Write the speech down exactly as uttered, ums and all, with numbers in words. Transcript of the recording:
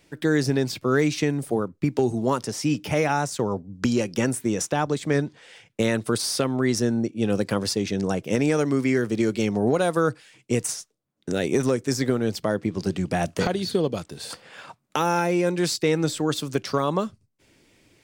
character is an inspiration for people who want to see chaos or be against the establishment. And for some reason, you know, the conversation, like any other movie or video game or whatever, it's like, it's like this is going to inspire people to do bad things. How do you feel about this? I understand the source of the trauma.